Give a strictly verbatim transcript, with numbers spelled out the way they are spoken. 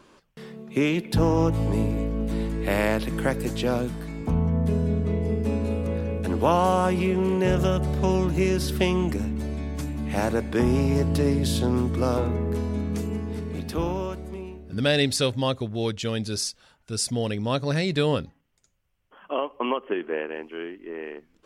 He taught me how to crack a joke, and why you never pull his finger, how to be a decent bloke. He taught me... And the man himself, Michael Ward, joins us this morning. Michael, how you doing? Oh, I'm not too bad, Andrew. Yeah,